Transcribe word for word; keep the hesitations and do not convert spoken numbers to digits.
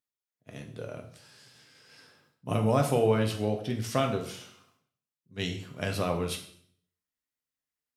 And uh, my wife always walked in front of me as I was